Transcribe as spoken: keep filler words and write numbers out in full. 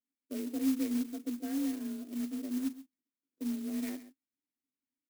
Por diferencia en mi facultad, la, una carrera más como barato.